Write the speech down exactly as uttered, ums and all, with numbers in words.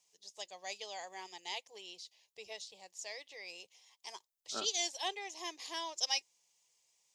just like a regular around the neck leash because she had surgery, and she uh. is under ten pounds. I'm like,